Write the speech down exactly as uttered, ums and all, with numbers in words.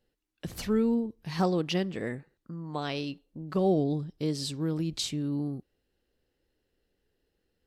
through Hello Gender, my goal is really to